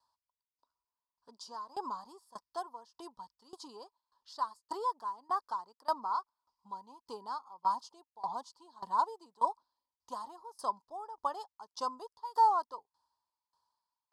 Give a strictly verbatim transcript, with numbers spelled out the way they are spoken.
જ્યારે મારી સત્તર વર્ષની ભત્રીજીએ શાસ્ત્રીય ગાયનના કાર્યક્રમમાં મને તેના અવાજની પહોંચથી હરાવી દીધો, ત્યારે હું સંપૂર્ણપણે અચંબિત થઈ ગયો હતો.